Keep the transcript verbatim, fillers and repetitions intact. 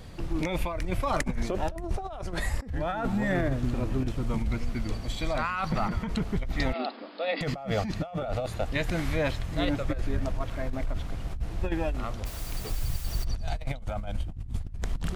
No farnie, farnie. Co to znalazłeś? Ładnie. Teraz będę to dom bez wstydu. Prawda. To niech się bawią. Dobra, zostaw. Jestem, wiesz, no to bez jedna paczka, jedna kaczka. Dokładnie. Ja niech ją zamęczę.